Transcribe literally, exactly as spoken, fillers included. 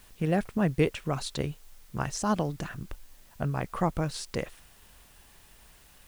He left my bit rusty, my saddle damp, and my crupper stiff.